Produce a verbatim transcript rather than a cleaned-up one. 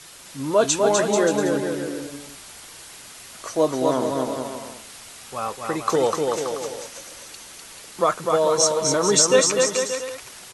Much, Much more here than, than Club Alone. Wow, pretty, wow, cool. pretty cool. Rock Balls Memory Stick.